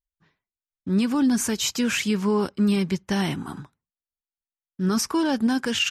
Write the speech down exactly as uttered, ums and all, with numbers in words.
невольно сочтешь его необитаемым. Но скоро, однако ж,